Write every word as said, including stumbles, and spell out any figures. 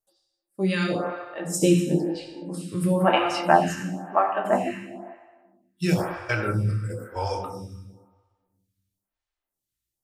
voor jou het statement misschien? Of een vorm van emancipatie, mag ik dat zeggen? Ja, en dan vooral ook een